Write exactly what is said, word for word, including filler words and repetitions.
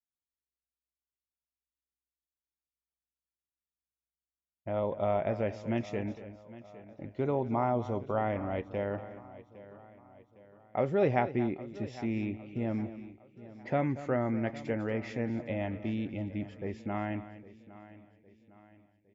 Now, uh, as I s- mentioned, good old Miles O'Brien right there. I was really happy to see him come from Next Generation and be in Deep Space Nine.